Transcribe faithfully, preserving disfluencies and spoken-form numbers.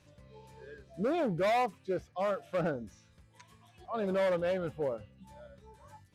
Me and golf just aren't friends. I don't even know what I'm aiming for.